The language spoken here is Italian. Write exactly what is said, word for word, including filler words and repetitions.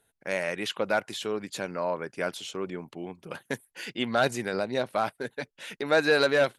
Eh, riesco a darti solo diciannove, ti alzo solo di un punto. Immagina la mia fa immagina la mia